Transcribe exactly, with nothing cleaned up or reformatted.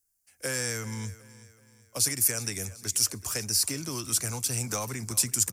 Øhm, og så kan de fjerne det igen. Hvis du skal printe skilte ud, du skal have nogen til at hænge det op i din butik, du skal